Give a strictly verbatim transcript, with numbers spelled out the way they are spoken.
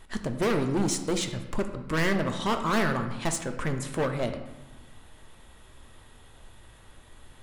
At the very least, they should have put the brand of a hot iron on Hester Prynne's forehead.